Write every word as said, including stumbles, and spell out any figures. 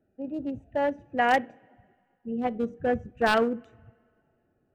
We discussed flood, we have discussed drought,